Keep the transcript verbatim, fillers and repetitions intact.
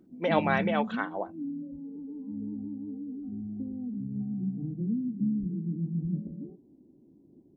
ไม่เอาไม้ไม่เอาขาวอ่ะ